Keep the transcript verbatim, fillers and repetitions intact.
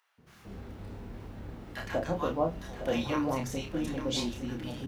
แต่ถ้าเกิดว่าผมพยายามเซ็กซี่ไปดูชีหรือมี